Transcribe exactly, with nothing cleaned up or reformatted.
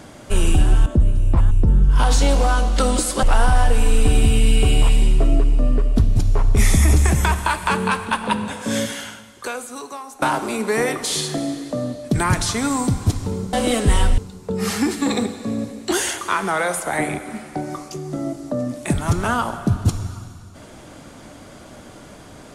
How she walk through sweat body. Cause who gon' stop me, bitch? Not you. I know that's right. And I'm out.